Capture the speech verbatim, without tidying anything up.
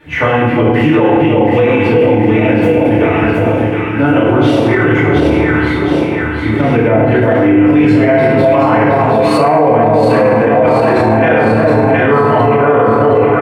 trying to appeal, appeal, ways of ways of God. No, no, we're spiritual seers. You come to God differently. Ecclesiastes five, Solomon said that God is in heaven, ever on earth.